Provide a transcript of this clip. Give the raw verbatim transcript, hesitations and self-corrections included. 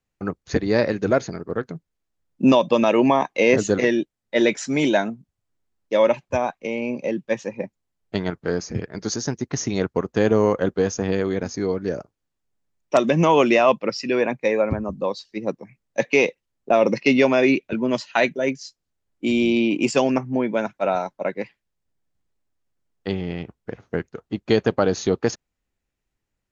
Bueno, sería el del Arsenal, ¿correcto? No, Donnarumma El es del, el, el ex Milan y ahora está en el P S G. en el P S G. Entonces sentí que sin el portero el P S G hubiera sido goleado. Tal vez no goleado, pero sí le hubieran caído al menos dos, fíjate. Es que la verdad es que yo me vi algunos highlights y hizo unas muy buenas paradas. ¿Para qué? Eh, perfecto. ¿Y qué te pareció? ¿Qué